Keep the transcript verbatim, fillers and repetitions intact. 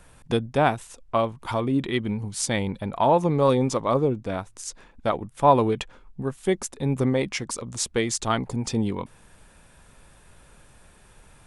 The death of Khalid ibn Hussein and all the millions of other deaths that would follow it were fixed in the matrix of the space-time continuum.